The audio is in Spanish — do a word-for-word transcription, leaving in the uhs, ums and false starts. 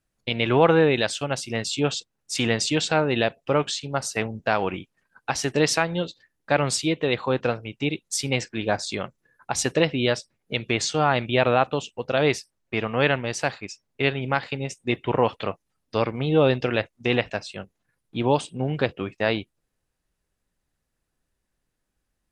en el borde de la zona silencios- silenciosa de la Próxima Centauri. Hace tres años, Caron siete dejó de transmitir sin explicación. Hace tres días empezó a enviar datos otra vez, pero no eran mensajes, eran imágenes de tu rostro, dormido dentro de la, de la estación. Y vos nunca estuviste ahí.